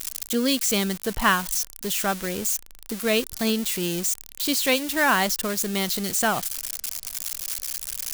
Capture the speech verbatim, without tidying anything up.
Julie examined the paths, the shrubberies, the great plane trees. She straightened her eyes towards the mansion itself.